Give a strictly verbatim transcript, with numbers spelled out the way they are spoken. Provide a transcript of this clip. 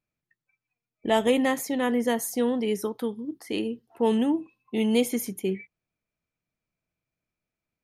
La renationalisation des autoroutes est, pour nous, une nécessité.